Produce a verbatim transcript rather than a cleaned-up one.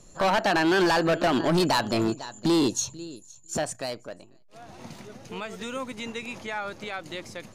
कहता ना लाल बटन वही दाब देंगे, प्लीज सब्सक्राइब कर देंगे। मजदूरों की जिंदगी क्या होती है आप देख सकते हैं।